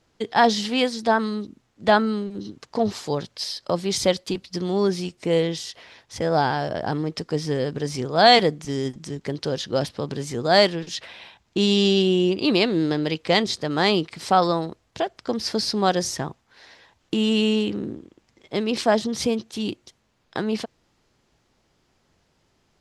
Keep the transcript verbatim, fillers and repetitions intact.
Às vezes dá-me dá-me conforto ouvir certo tipo de músicas, sei lá, há muita coisa brasileira, de, de cantores gospel brasileiros e, e mesmo americanos também, que falam, pronto, como se fosse uma oração. E a mim faz-me sentir, a mim